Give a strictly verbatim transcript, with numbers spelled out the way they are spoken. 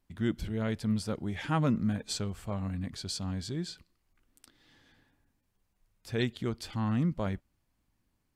group three items that we haven't met so far in exercises. Take your time by